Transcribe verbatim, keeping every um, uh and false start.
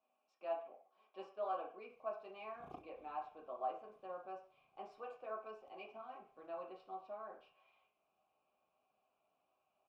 Schedule. Just fill out a brief questionnaire to get matched with a licensed therapist and switch therapists anytime for no additional charge.